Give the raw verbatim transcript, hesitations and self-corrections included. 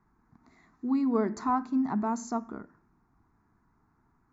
We were talking about soccer.